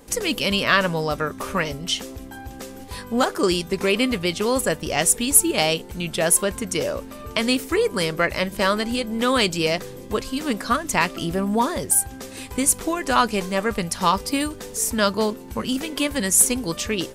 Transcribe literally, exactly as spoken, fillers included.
to make any animal lover cringe. Luckily, the great individuals at the S P C A knew just what to do, and they freed Lambert and found that he had no idea what human contact even was. This poor dog had never been talked to, snuggled, or even given a single treat.